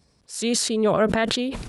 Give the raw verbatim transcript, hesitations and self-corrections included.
Si, Signor Apache?